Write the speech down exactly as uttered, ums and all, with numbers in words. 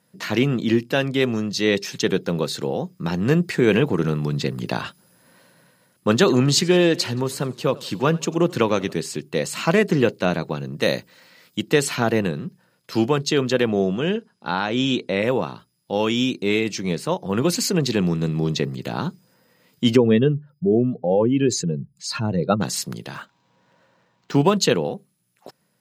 달인 일 단계 문제에 출제됐던 것으로 맞는 표현을 고르는 문제입니다. 먼저 음식을 잘못 삼켜 기관 쪽으로 들어가게 됐을 때 살에 들렸다라고 하는데 이때 살에는 두 번째 음절의 모음을 아이, 에와 어이, 에 중에서 어느 것을 쓰는지를 묻는 문제입니다. 이 경우에는 모음 어이를 쓰는 사례가 맞습니다. 두 번째로